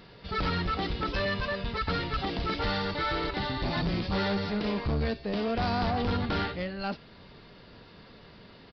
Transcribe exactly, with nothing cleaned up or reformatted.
Para mi colección un juguete dorado en las